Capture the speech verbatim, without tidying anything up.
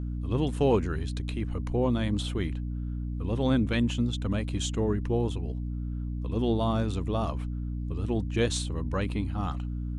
the little forgeries to keep her poor name sweet, the little inventions to make his story plausible, the little lies of love, the little jests of a breaking heart.